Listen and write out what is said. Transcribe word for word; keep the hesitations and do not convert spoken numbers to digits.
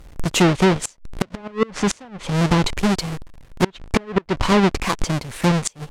The truth is that there was also something about Pluto which goaded the pirate captain to frenzy.